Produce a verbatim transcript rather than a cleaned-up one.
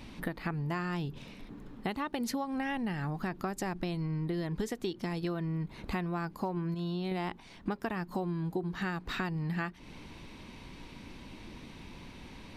กระทำได้และถ้าเป็นช่วงหน้าหนาวค่ะก็จะเป็นเดือนพฤศจิกายนธันวาคมนี้และมกราคมกุมภาพันธ์นะคะ